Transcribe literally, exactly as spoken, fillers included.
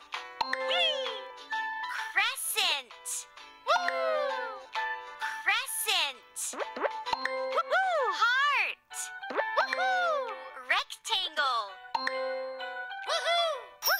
Whee! Crescent. Woo! Crescent. Woo-hoo! Heart. Woohoo! Rectangle. Woohoo!